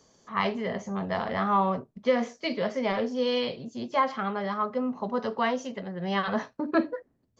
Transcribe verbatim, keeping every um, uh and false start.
孩子什么的，然后就是最主要是聊一些一些家常的，然后跟婆婆的关系怎么怎么样的。